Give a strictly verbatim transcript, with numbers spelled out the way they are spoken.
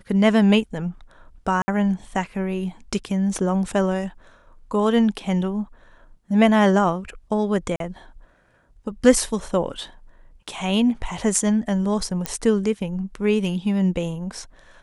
could never meet them. Byron, Thackeray, Dickens, Longfellow, Gordon, Kendall, the men I loved, all were dead. But blissful thought, Kane, Patterson and Lawson were still living, breathing human beings,